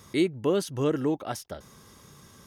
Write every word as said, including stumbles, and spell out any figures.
एक बस भर लोक आसतात.